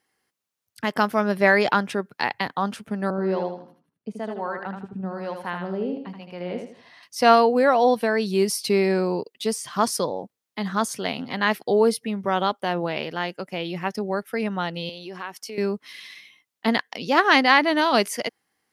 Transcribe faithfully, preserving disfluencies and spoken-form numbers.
I come from a very entrep- uh, uh, entrepreneurial, is that a word? Entrepreneurial family, I think it is. So we're all very used to just hustle and hustling. And I've always been brought up that way. Like, okay, you have to work for your money. You have to, and uh, yeah, and I don't know. It's